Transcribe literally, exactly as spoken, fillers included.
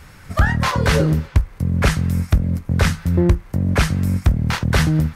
Fuck you.